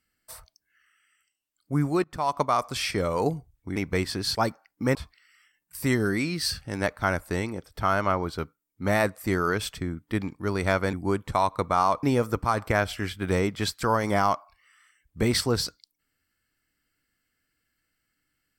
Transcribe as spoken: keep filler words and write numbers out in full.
We would talk about the show, on a basis, like meant theories and that kind of thing. At the time, I was a mad theorist who didn't really have any would talk about any of the podcasters today, just throwing out baseless